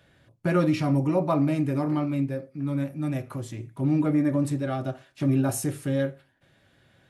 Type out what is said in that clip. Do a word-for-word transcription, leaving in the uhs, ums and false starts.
Però diciamo globalmente, normalmente non è, non è così. Comunque viene considerata, diciamo, il laissez-faire